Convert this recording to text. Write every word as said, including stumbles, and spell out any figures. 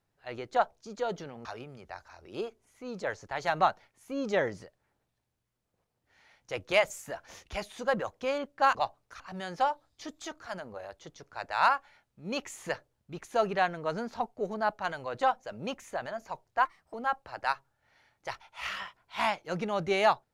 알겠죠? 찢어주는 가위입니다. 가위. scissors. 다시 한번 scissors. 자, guess. 개수가 몇 개일까? 하면서 추측하는 거예요. 추측하다. mix. 믹서기라는 것은 섞고 혼합하는 거죠. 그래서 mix 하면 섞다, 혼합하다. 자, 해, 해. 여기는 어디예요?